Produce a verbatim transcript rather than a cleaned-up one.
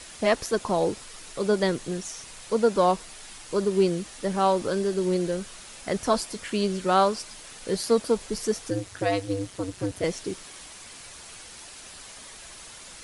Perhaps the cold, or the dampness, or the dark, or the wind that howled under the window and tossed the trees roused a sort of persistent craving for the fantastic.